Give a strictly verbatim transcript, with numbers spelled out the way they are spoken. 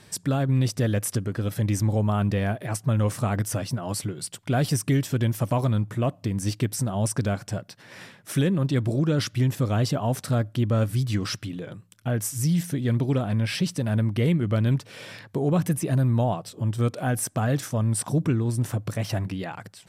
Es bleiben nicht der letzte Begriff in diesem Roman, der erstmal nur Fragezeichen auslöst. Gleiches gilt für den verworrenen Plot, den sich Gibson ausgedacht hat. Flynn und ihr Bruder spielen für reiche Auftraggeber Videospiele. Als sie für ihren Bruder eine Schicht in einem Game übernimmt, beobachtet sie einen Mord und wird alsbald von skrupellosen Verbrechern gejagt.